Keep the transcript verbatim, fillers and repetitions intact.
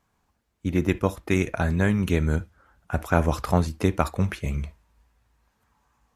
Il est déporté à Neuengamme après avoir transité par Compiègne.